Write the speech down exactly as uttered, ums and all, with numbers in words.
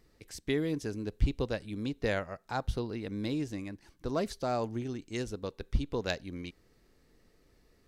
experiences and the people that you meet there are absolutely amazing. And the lifestyle really is about the people that you meet.